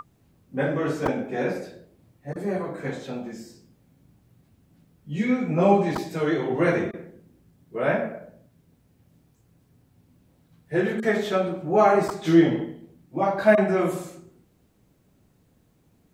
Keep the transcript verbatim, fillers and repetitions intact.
members and guests, have you ever questioned this? You know this story already, right? Have you questioned what is dream? What kind of